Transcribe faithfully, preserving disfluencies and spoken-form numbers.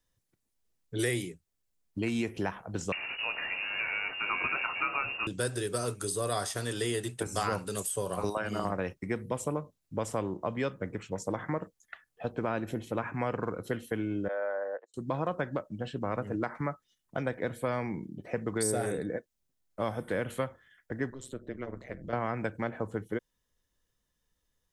ليا. لية لحم بالظبط. البدري بقى الجزارة عشان اللية دي بتتباع عندنا بالظبط. بسرعة. الله ينور امم. عليك. تجيب بصلة، بصل أبيض، ما تجيبش بصل أحمر. تحط بقى عليه فلفل أحمر، فلفل آه، أسود، بهاراتك بقى، ماشي، بهارات أمم. اللحمة. عندك قرفة، بتحب جو- سهل. القرفة؟ اه، حط قرفة. تجيب جوز الطيب لو بتحبها، وعندك ملح وفلفل.